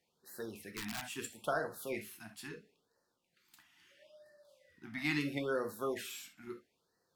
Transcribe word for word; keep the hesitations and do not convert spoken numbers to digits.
Faith. Again, that's just the title, faith. That's it. The beginning here of verse